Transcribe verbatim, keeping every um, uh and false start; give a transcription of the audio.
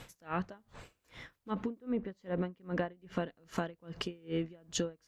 stata, ma appunto mi piacerebbe anche magari di fare, fare qualche viaggio